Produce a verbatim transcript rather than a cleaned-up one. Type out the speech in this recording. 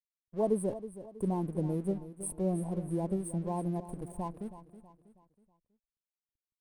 What is it? Demanded the Major, spurring ahead of the others and riding up to the tracker.